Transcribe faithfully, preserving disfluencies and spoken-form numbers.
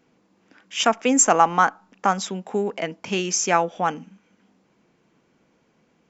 Shaffiq Selamat Tan Soo Khoon and Tay Seow Huah